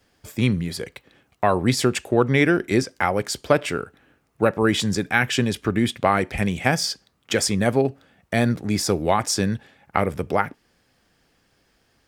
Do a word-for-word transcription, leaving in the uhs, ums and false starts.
theme music. Our research coordinator is Alex Pletcher. Reparations in Action is produced by Penny Hess, Jesse Neville, and Lisa Watson out of the Black